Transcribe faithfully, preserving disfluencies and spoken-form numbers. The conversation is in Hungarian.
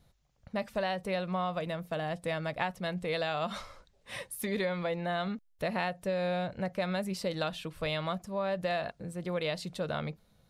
megfeleltél ma, vagy nem feleltél meg, átmentél-e a szűrőn, vagy nem. Tehát nekem ez is egy lassú folyamat volt, de ez egy óriási csoda,